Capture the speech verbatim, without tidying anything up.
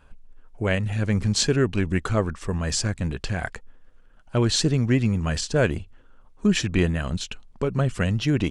when, having considerably recovered from my second attack, I was sitting reading in my study, who should be announced but my friend Judy.